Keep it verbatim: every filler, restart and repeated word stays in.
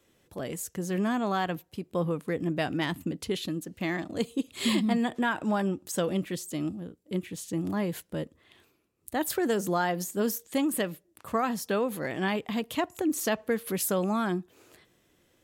place, because there are not a lot of people who have written about mathematicians, apparently, mm-hmm. and not, not one so interesting, interesting life. But that's where those lives, those things have crossed over, and I, I kept them separate for so long.